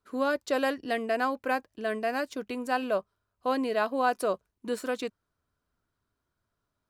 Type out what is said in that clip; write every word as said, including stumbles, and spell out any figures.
हुआ चलल लंडना उपरांत लंडनांत शूटिंग जाल्लो हो निराहुआचो दुसरो चित्रपट.